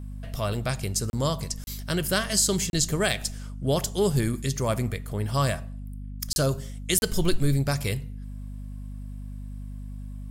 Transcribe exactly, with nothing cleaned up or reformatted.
piling back into the market. And if that assumption is correct, what or who is driving Bitcoin higher? So, is the public moving back in?